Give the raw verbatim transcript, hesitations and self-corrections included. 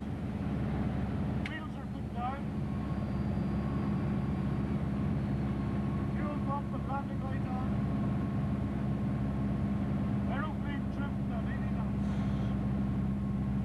Wheels are good now. Fuel pump and landing light on. Aeroplane trimmed and eighty knots.